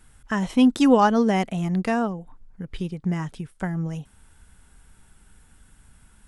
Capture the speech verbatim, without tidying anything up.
"I think you ought to let Anne go," repeated Matthew firmly.